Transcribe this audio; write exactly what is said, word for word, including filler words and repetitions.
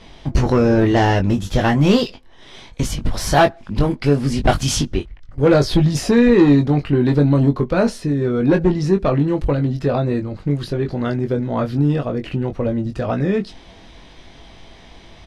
pour euh, la Méditerranée, et c'est pour ça donc que vous y participez. Voilà, ce lycée, et donc l'événement Yokopa, c'est euh, labellisé par l'Union pour la Méditerranée. Donc nous, vous savez qu'on a un événement à venir avec l'Union pour la Méditerranée.